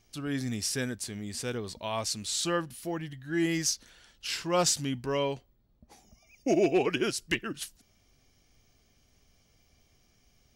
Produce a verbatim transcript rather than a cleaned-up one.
That's the reason he sent it to me. He said it was awesome. Served forty degrees. Trust me, bro. Oh, this beer's